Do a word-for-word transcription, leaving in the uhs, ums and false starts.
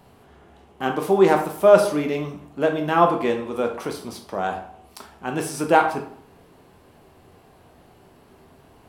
And before we have the first reading, let me now begin with a Christmas prayer. And this is adapted